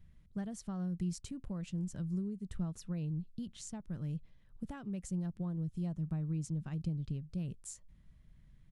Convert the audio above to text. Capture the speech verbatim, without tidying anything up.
Let us follow these two portions of Louis the twelfth's reign, each separately, without mixing up one with the other by reason of identity of dates.